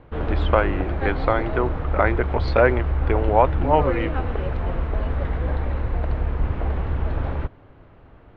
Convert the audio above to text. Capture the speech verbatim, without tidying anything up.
Isso aí, eles ainda, ainda conseguem ter um ótimo ao vivo.